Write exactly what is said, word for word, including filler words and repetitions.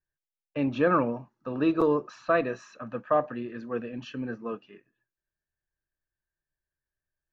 In general, the legal situs of the property is where the instrument is located.